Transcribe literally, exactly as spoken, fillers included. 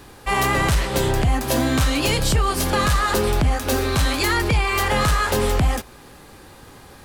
Это мои чувства, это моя вера.